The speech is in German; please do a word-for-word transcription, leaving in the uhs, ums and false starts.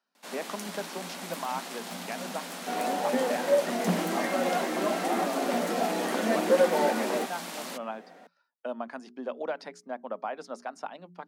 Der Kommunikationsspieler mag lässt gerne Sachen sondern halt, äh, man kann sich Bilder oder Text merken oder beides und das Ganze eingepackt